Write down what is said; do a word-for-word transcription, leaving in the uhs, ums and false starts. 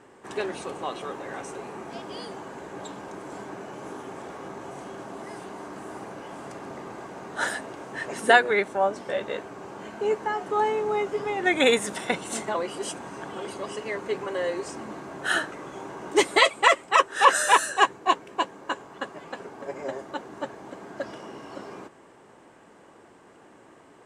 You got your fall short there, I see. Zachary falls faded. He's not playing with me. Look at his face. No, he's just, I'm just going to sit here and pick my nose.